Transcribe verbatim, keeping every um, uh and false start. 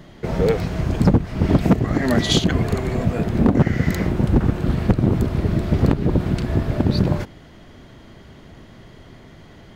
I might just go around a little bit.